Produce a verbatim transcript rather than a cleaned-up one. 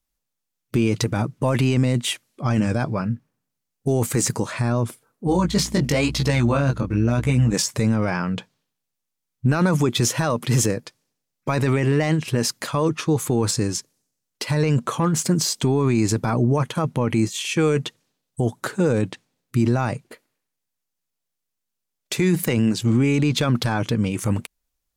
Be it about body image, I know that one, or physical health, or just the day-to-day work of lugging this thing around. None of which is helped, is it, by the relentless cultural forces telling constant stories about what our bodies should or could be like. Two things really jumped out at me from